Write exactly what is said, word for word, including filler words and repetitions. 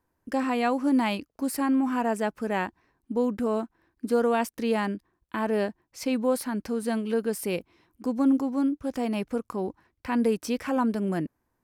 गाहायाव होनाय कुषाण महाराजाफोरा बौद्ध, ज'र'आस्ट्रियान आरो शैब सानथौजों लोगोसे गुबुन गुबुन फोथायनायफोरखौ थान्दैथि खालामदोंमोन।